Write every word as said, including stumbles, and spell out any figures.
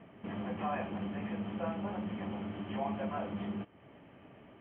The tyres, they can stand well together. You want them out?